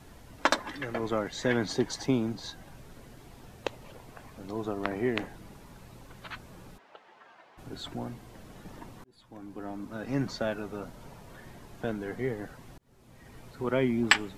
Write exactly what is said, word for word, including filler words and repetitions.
And those are seven sixteenths. And those are right here. This one, this one, but on the inside of the fender here. So what I use was